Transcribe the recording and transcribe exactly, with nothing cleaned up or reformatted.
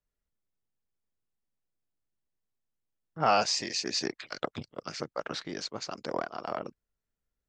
Ah, sí, sí, sí, claro, claro. La sopa de rosquilla es bastante buena, la verdad.